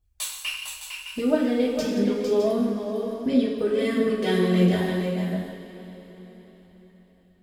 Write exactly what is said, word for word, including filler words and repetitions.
Iwaco ni tic lugwo me yubo lengo me gang lega.